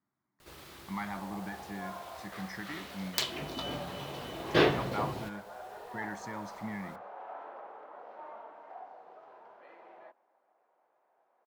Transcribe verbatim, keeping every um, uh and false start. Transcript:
I might have a little bit to, to contribute and uh, help out the greater sales community.